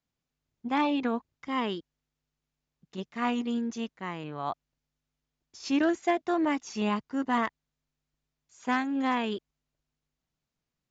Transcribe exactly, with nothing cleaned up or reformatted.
だいろっかい議会臨時会を城里町役場さんがい